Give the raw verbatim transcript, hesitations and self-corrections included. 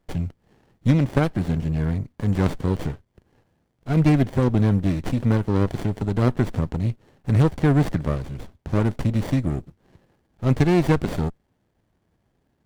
Human Factors Engineering, and Just Culture. I'm David Feldman, M D, Chief Medical Officer for the Doctors Company and Healthcare Risk Advisors, part of P D C Group. On today's episode,